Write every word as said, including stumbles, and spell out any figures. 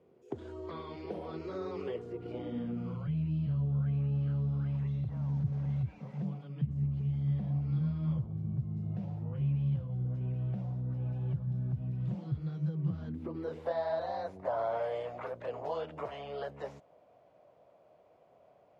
I'm on the Mexican radio, radio, radio. I'm on the Mexican uh, radio, radio, radio. Pull another bud from the fat ass dime, dripping wood grain, let the